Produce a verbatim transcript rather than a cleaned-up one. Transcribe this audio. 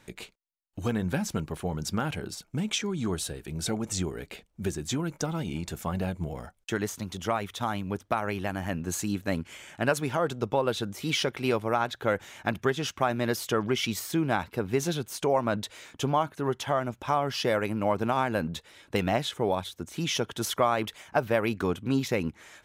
When investment performance matters, make sure your savings are with Zurich. Visit zurich dot I E to find out more. You're listening to Drive Time with Barry Lenihan this evening. And as we heard in the bulletin, Taoiseach Leo Varadkar and British Prime Minister Rishi Sunak have visited Stormont to mark the return of power sharing in Northern Ireland. They met for what the Taoiseach described a very good meeting.